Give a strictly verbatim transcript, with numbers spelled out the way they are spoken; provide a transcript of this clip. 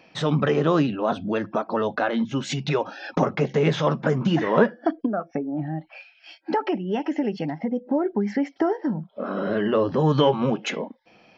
sombrero y lo has vuelto a colocar en su sitio porque te he sorprendido, ¿eh? No, señor. No quería que se le llenase de polvo, eso es todo. Uh, lo dudo mucho.